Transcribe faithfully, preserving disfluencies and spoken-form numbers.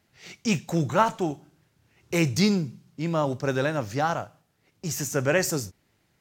И когато един има определена вяра и се събере с